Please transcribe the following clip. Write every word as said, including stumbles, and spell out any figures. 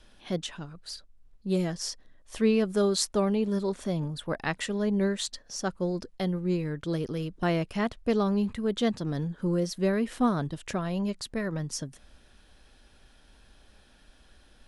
Hedgehogs. Yes, three of those thorny little things were actually nursed, suckled, and reared lately by a cat belonging to a gentleman who is very fond of trying experiments of them.